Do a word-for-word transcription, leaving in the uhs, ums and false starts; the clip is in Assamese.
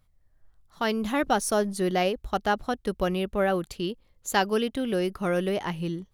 সন্ধ্যাৰ পাছত জোলাই ফটাফট টোপনিৰ পৰা উঠি ছাগলীটো লৈ ঘৰলৈ আহিল